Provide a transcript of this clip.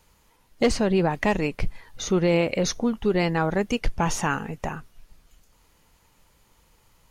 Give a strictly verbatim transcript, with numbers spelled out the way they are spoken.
Ez hori bakarrik, zure eskulturen aurretik pasa eta.